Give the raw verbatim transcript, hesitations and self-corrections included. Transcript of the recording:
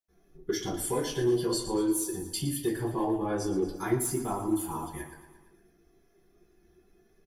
Bestand vollständig aus Holz in Tiefdecker-Bauweise mit einziehbarem Fahrwerk.